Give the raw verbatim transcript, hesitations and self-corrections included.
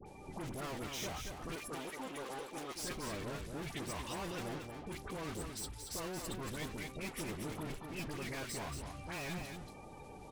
Now with Chuck, Separator reaches a high level with closers, so as to prevent the entry of liquid into the gas line. And